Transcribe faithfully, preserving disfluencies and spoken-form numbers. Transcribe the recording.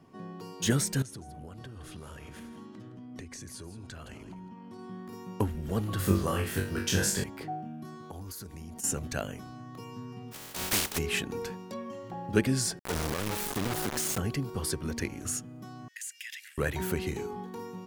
Just as the wonder of life takes its own time, a wonderful life and majestic also needs some time. Be patient, because a life full of exciting possibilities is getting ready for you.